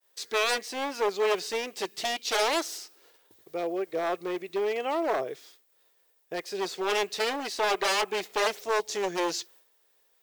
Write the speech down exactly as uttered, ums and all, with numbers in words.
experiences, as we have seen, to teach us about what God may be doing in our life. Exodus one and two, we saw God be faithful to his